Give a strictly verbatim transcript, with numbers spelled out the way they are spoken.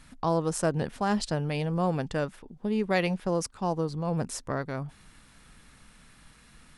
All of a sudden it flashed on me in a moment of, what do you writing fellows call those moments, Spargo?